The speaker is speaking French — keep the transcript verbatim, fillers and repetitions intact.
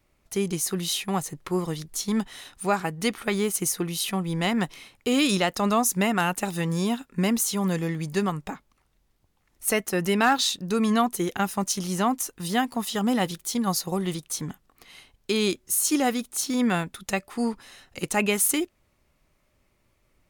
des solutions à cette pauvre victime, voire à déployer ces solutions lui-même, et il a tendance même à intervenir, même si on ne le lui demande pas. Cette démarche dominante et infantilisante vient confirmer la victime dans ce rôle de victime. Et si la victime, tout à coup, est agacée